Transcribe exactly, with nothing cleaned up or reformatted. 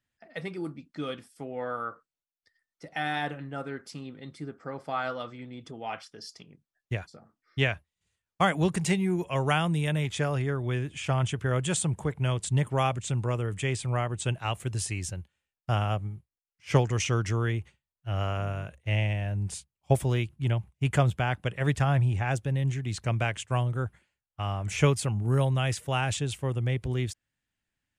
I think it would be good for to add another team into the profile of you need to watch this team. Yeah. So yeah. All right, we'll continue around the N H L here with Sean Shapiro. Just some quick notes. Nick Robertson, brother of Jason Robertson, out for the season. Um, shoulder surgery, uh, and hopefully, you know, he comes back. But every time he has been injured, he's come back stronger. Um, showed some real nice flashes for the Maple Leafs.